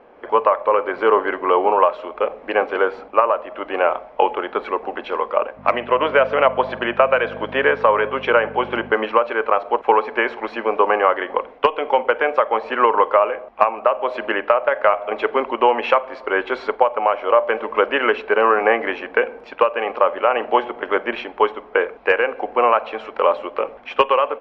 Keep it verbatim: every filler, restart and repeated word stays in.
Cota actuală de zero virgulă unu la sută, bineînțeles la latitudinea autorităților publice locale. Am introdus de asemenea posibilitatea de scutire sau reducerea impozitului pe mijloace de transport folosite exclusiv în domeniul agricol. Tot în competența consiliilor locale am dat posibilitatea ca, începând cu două mii șaptesprezece, să se poată majora pentru clădirile și terenurile neîngrijite, situate în intravilan, impozitul pe clădiri și impozitul pe teren cu până la cinci sute la sută și totodată